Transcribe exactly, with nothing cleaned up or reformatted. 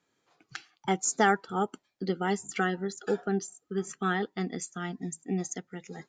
At startup, device drivers open this file and assign in a separate letter.